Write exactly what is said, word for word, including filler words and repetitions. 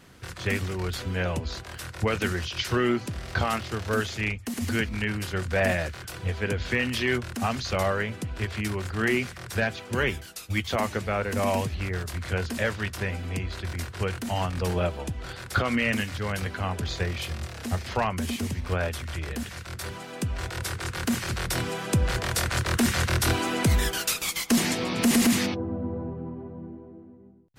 J. Lewis Mills. Whether it's truth, controversy, good news, or bad. If it offends you, I'm sorry. If you agree, that's great. We talk about it all here because everything needs to be put on the level. Come in and join the conversation. I promise you'll be glad you did.